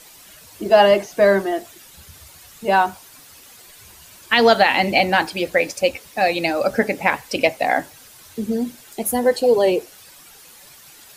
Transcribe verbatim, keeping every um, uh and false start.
You got to experiment. Yeah. I love that. And, and not to be afraid to take, uh, you know, a crooked path to get there. Mm-hmm. It's never too late.